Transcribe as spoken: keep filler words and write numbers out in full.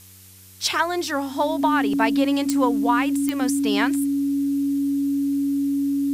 Challenge your whole body by getting into a wide sumo stance